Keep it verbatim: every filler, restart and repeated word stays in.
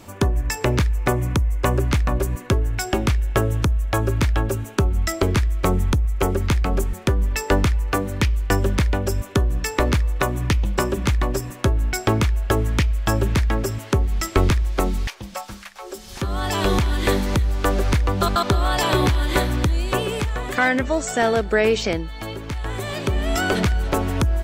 Carnival celebration.